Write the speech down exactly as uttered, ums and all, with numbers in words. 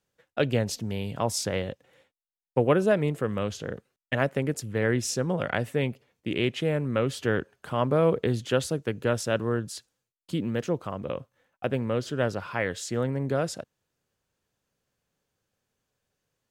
against me. I'll say it. But what does that mean for Mostert? And I think it's very similar. I think the Achane Mostert combo is just like the Gus Edwards Keaton Mitchell combo. I think Mostert has a higher ceiling than Gus.